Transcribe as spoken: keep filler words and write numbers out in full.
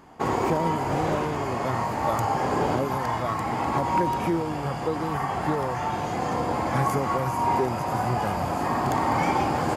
합격 키움, 합격은 학교, 발소가 시스템 기술자.